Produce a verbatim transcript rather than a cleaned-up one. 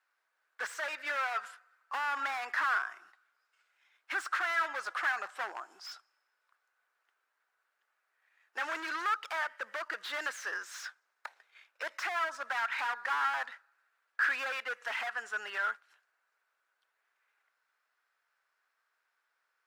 the Savior of all mankind. His crown was a crown of thorns. Now, when you look at the book of Genesis, it tells about how God created the heavens and the earth.